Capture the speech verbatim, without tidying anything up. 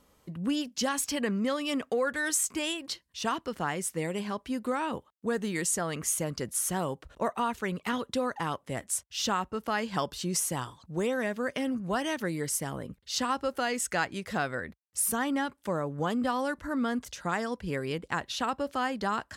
Did we just hit a million orders stage? Shopify's there to help you grow. Whether you're selling scented soap or offering outdoor outfits, Shopify helps you sell. Wherever and whatever you're selling, Shopify's got you covered. Sign up for a one dollar per month trial period at shopify dot